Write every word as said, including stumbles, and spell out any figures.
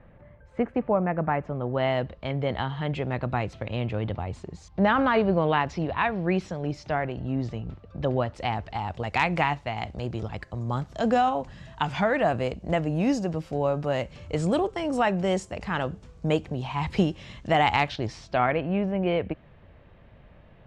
sixty-four megabytes on the web, and then one hundred megabytes for Android devices. Now, I'm not even gonna lie to you, I recently started using the WhatsApp app. Like, I got that maybe like a month ago. I've heard of it, never used it before, but it's little things like this that kind of make me happy that I actually started using it.